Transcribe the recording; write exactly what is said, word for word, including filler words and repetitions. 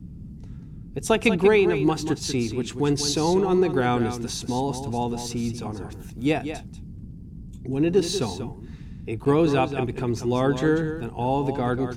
It's like, it's a, like grain a grain of mustard seed, seed which when sown on the ground is the smallest of all the seeds on earth. Yet, when it is sown, it grows up and becomes larger than all the garden